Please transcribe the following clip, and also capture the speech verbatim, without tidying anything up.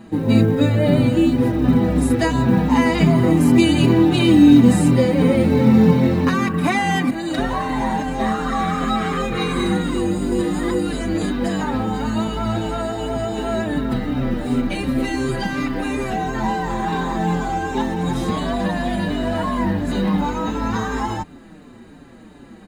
Be brave, stop asking me to stay. I can't love you in the dark. It feels like we're oceans apart.